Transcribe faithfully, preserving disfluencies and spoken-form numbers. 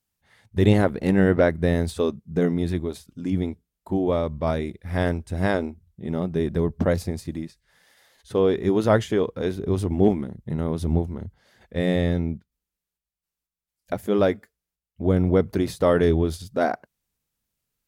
They didn't have internet back then, so their music was leaving Cuba by hand to hand. You know, they they were pressing C Ds. So it, it was actually it was a movement. You know, it was a movement, and I feel like when Web three started, it was that